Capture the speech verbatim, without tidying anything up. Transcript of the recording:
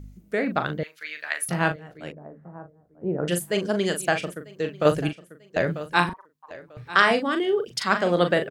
very bonding for you guys to have that, like, you know, just think something that's special for the both of you. I want to talk a little bit